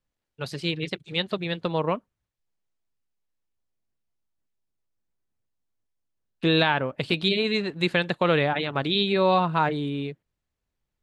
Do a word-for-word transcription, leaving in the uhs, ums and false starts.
No sé si le dicen pimiento, pimiento morrón. Claro, es que aquí hay di- diferentes colores. Hay amarillos, hay